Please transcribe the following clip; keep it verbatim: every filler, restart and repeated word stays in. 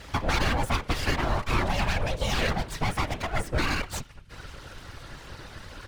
When I was at the funeral earlier in the year, which was, I think it was March,